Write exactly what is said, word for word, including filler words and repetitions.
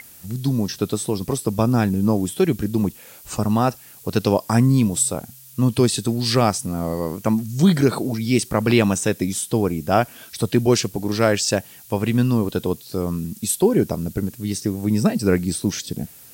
выдумывать что-то сложное. Просто банальную новую историю придумать, формат вот этого анимуса. Ну, то есть это ужасно. Там в играх уже есть проблемы с этой историей, да, что ты больше погружаешься во временную вот эту вот э, историю. Там, например, если вы не знаете, дорогие слушатели,